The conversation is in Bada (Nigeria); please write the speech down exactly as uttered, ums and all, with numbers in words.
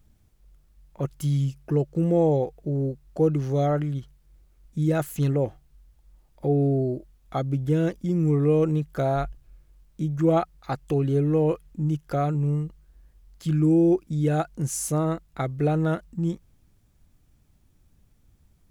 Oti kloku mo u Cote d'Ivoire i afin lo, o Abidjan i ŋo lo nika i jua atolier lo nika nu kilo ya nsan ablana ni.